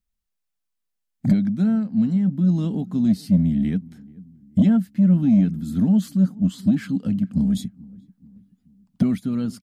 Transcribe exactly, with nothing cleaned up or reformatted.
Когда мне было около семи лет, я впервые от взрослых услышал о гипнозе. То, что рассказывают,